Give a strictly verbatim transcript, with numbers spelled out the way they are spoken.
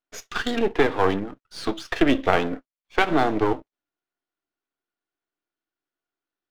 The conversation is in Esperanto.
strileterojn subskribitajn Fernando